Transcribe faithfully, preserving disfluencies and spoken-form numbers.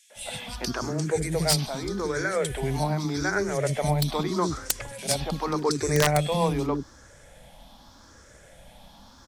Estamos un poquito cansaditos, ¿verdad? Estuvimos en Milán, ahora estamos en Torino. Gracias por la oportunidad a todos. Dios los